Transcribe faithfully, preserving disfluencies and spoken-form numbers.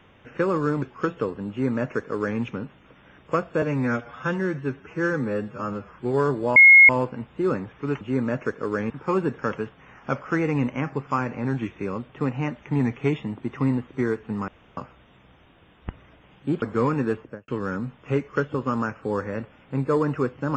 fill a room with crystals in geometric arrangements, plus setting up hundreds of pyramids on the floor, walls, and ceilings for this geometric arrangement, supposed purpose of creating an amplified energy field to enhance communications between the spirits and myself. Each would go into this special room, take crystals on my forehead, and go into a semi